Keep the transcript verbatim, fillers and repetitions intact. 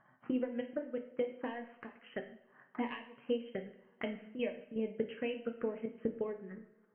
He remembered with dissatisfaction the agitation and fear he had betrayed before his subordinates.